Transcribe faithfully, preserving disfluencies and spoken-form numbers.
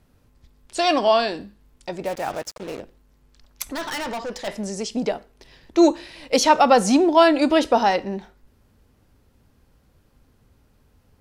Zehn Rollen, erwidert der Arbeitskollege. Nach einer Woche treffen sie sich wieder. Du, ich habe aber sieben Rollen übrig behalten.